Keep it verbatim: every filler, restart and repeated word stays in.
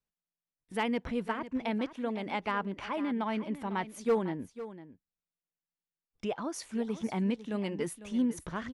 Seine privaten Ermittlungen ergaben keine neuen Informationen. Die ausführlichen Ermittlungen des Teams brachten